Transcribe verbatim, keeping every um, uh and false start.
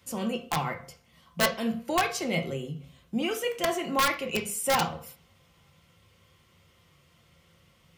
on the art, but unfortunately, music doesn't market itself.